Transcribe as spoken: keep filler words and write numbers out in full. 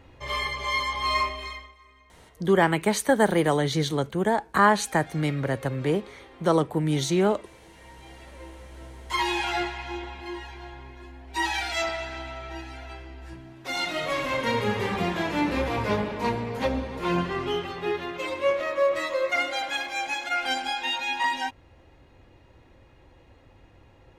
Durant aquesta darrera legislatura ha estat membre també de la Comissió